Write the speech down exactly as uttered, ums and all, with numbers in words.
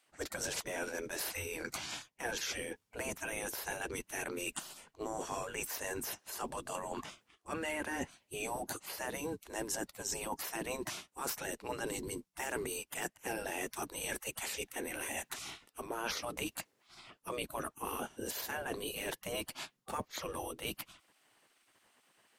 hogy közös nyelven beszél. Első, létrejött szellemi termék, know-how, licenc, szabadalom, amelyre jog szerint, nemzetközi jog szerint azt lehet mondani, hogy mint terméket el lehet adni, értékesíteni lehet. A második, amikor a szellemi érték kapcsolódik